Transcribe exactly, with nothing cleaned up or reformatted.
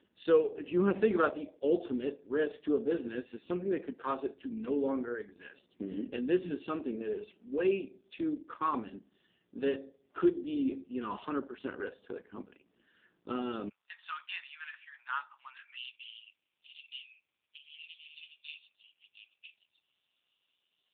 So if you want to think about the ultimate risk to a business, is something that could cause it to no longer exist. Mm-hmm. And this is something that is way too common that could be, you know, one hundred percent risk to the company. Um, and so again, even if you're not the one that may be